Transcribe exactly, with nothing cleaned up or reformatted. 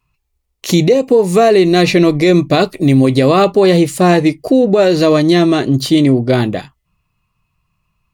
Kidepo Valley National Game Park ni mojawapo ya hifadhi kubwa za wanyama nchini Uganda.